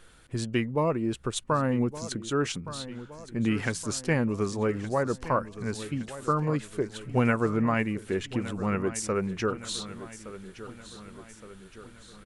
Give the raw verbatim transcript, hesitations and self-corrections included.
His big body is perspiring with his exertions, and he has to stand with his legs wide apart and his feet firmly fixed whenever the mighty fish gives one of its sudden jerks.